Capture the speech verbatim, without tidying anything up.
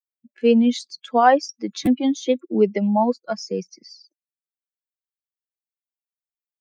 finished twice the championship with the most assists.